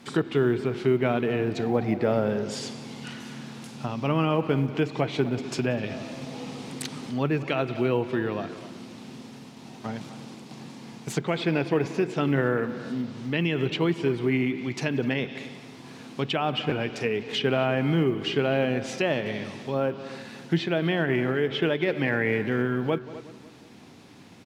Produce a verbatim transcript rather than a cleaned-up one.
scriptures of who God is or what he does. Uh, but I want to open this question this, today. What is God's will for your life? Right? It's a question that sort of sits under many of the choices we, we tend to make. What job should I take? Should I move? Should I stay? What? Who should I marry? Or should I get married? Or what